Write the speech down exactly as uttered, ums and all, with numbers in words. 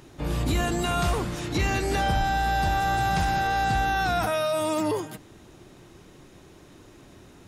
You know, you know.